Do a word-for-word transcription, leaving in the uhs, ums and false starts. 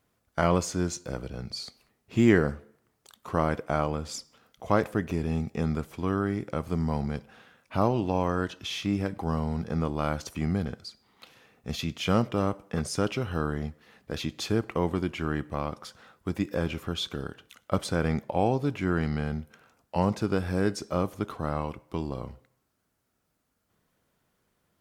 Alice's evidence. "Here!" cried Alice, quite forgetting in the flurry of the moment how large she had grown in the last few minutes. And she jumped up in such a hurry that she tipped over the jury box with the edge of her skirt, upsetting all the jurymen onto the heads of the crowd below.